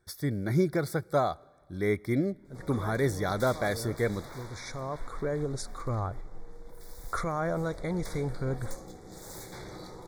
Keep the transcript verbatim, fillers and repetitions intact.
नहीं कर सकता, लेकिन तुम्हारे ज्यादा पैसे के मुत... The sharp, querulous cry. Cry unlike anything heard before.